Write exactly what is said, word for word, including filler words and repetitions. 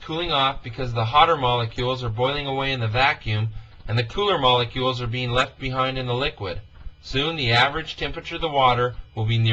cooling off because the hotter molecules are boiling away in the vacuum and the cooler molecules are being left behind in the liquid. Soon the average temperature of the water will be near